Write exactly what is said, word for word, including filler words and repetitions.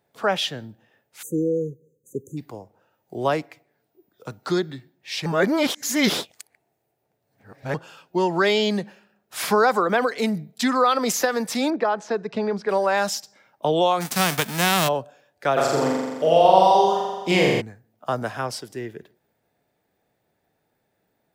oppression for the people, like a good shepherd will reign forever. Remember in Deuteronomy seventeen, God said the kingdom's going to last a long time, but now God is going all in on the house of David.